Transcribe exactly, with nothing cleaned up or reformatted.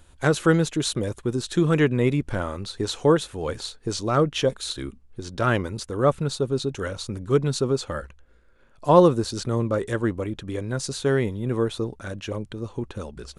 As for Mister Smith, with his two hundred eighty pounds, his hoarse voice, his loud check suit, his diamonds, the roughness of his address, and the goodness of his heart, all of this is known by everybody to be a necessary and universal adjunct of the hotel business.